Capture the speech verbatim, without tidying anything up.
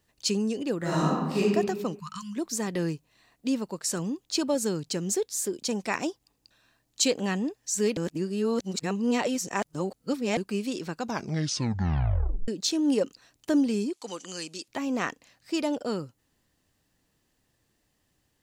Chính những điều đó khiến các tác phẩm của ông lúc ra đời, đi vào cuộc sống chưa bao giờ chấm dứt sự tranh cãi. Truyện ngắn Dưới đợt yêu ngắm nhà Isaac đâu góp ghé quý vị và các bạn ngay sau đây. Tự chiêm nghiệm tâm lý của một người bị tai nạn khi đang ở